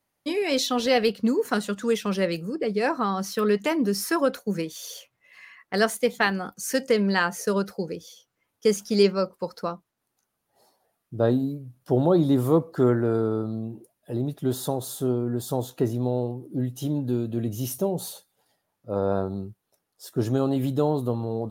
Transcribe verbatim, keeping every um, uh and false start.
échanger avec nous, enfin surtout échanger avec vous d'ailleurs, hein, sur le thème de se retrouver. Alors Stéphane, ce thème-là, se retrouver, qu'est-ce qu'il évoque pour toi? Bah, il pour moi, il évoque, heu, le, mmh, à la limite le sens, heu, le sens quasiment ultime de de l'existence. Hem, ce que je mets en évidence dans mon